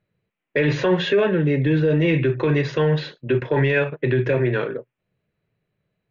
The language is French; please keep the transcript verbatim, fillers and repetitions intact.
Elle sanctionne les deux années de connaissances de première et de terminale.